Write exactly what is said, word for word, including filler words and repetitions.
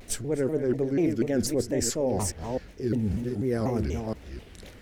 whatever they believed against what they saw in reality.